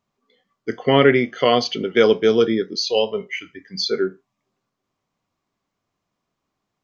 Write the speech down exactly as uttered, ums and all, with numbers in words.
The quantity, cost, and availability of the solvent should be considered.